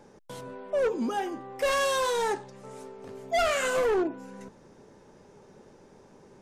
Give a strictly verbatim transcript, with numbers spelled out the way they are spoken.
Oh my God! Wow!